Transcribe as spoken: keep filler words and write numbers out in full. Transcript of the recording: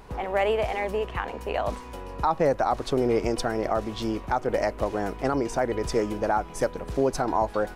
and ready to enter the accounting field. I've had the opportunity to intern at R B G after the A C T program, and I'm excited to tell you that I've accepted a full-time offer